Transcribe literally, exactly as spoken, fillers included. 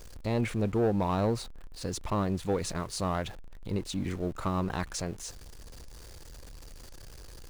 "Stand from the door, Miles," says Pine's voice outside, in its usual calm accents.